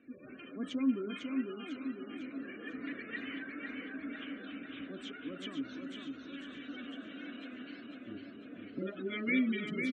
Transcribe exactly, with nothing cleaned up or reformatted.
What's wrong with What's wrong with What's wrong with What's What's wrong with What's wrong with We're really